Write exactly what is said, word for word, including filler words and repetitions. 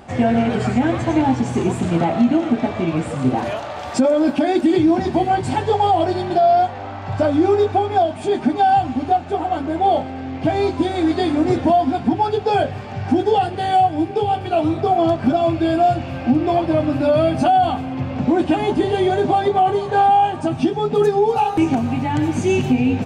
연애해주시면 참여하실 수 있습니다. 이동 부탁드리겠습니다. 자, 오늘 케이티 유니폼을 착용한 어린입니다. 자, 유니폼이 없이 그냥 무작정 하면 안 되고 케이티 위즈 유니폼, 부모님들 구두 안 돼요. 운동화입니다. 운동화. 그라운드에는 운동화 여러분들. 자, 우리 케이티 위즈 유니폼 입은 어린이들, 자, 기본돌이 우울한 경기장 씨케이